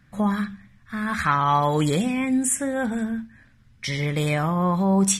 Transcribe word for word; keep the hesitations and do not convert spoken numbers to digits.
花好颜色，直流情。